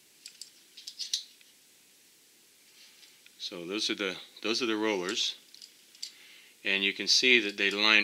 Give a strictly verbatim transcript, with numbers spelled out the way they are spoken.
So those are the those are the rollers, and you can see that they line